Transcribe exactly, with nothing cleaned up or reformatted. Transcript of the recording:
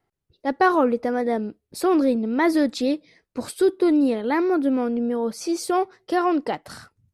La parole est à Madame Sandrine Mazetier, pour soutenir l'amendement numéro six cent quarante-quatre.